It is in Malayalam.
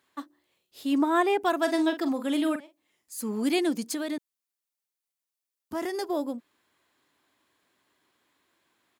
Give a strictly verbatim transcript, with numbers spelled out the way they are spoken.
ഹിമാലയ പർവ്വതങ്ങൾക്ക് മുകളിലൂടെ സൂര്യൻ ഉദിച്ചു വരുന്നു. പറന്നു പോകും.